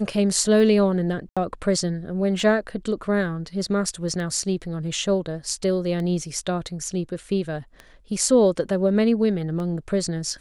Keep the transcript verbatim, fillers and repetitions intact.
came slowly on in that dark prison, and when Jacques had looked round, his master was now sleeping on his shoulder, still the uneasy starting sleep of fever. He saw that there were many women among the prisoners,